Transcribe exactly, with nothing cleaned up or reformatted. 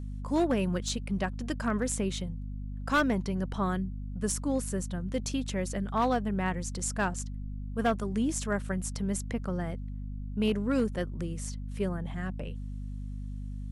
cool way in which she conducted the conversation, commenting upon the school system, the teachers, and all other matters discussed, without the least reference to Miss Picolet, made Ruth, at least, feel unhappy.